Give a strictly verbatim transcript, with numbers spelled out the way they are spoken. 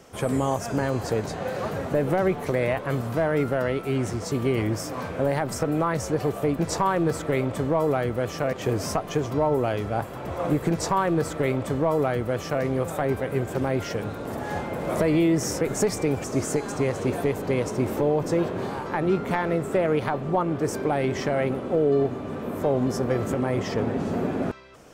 Mast mounted. They're very clear and very, very easy to use. And they have some nice little feet. You can time the screen to roll over, showing such as rollover. You can time the screen to roll over, showing your favourite information. They use existing S D sixty, S D fifty, S D forty, and you can, in theory, have one display showing all forms of information.